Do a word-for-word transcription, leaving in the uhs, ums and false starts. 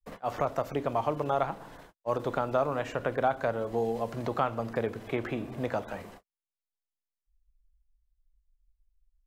अफरा तफरी का माहौल बना रहा और दुकानदारों ने शटर गिराकर वो अपनी दुकान बंद करके भी निकल गए।